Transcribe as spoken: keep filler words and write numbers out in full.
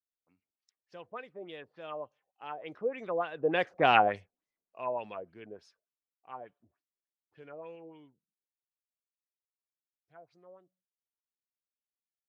So funny thing is, so uh, including the la- the next guy. Oh my goodness, I to know Pastor Nolan.